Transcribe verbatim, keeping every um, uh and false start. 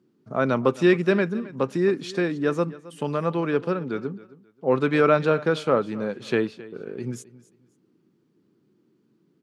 Aynen, Batı'ya gidemedim. Batı'yı, işte, yazın sonlarına doğru yaparım dedim. Orada bir öğrenci arkadaş vardı yine şey, eee, Hindis